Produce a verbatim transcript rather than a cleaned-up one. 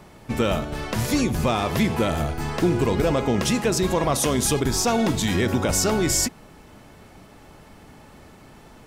Viva a Vida, um programa com dicas e informações sobre saúde, educação e ciência.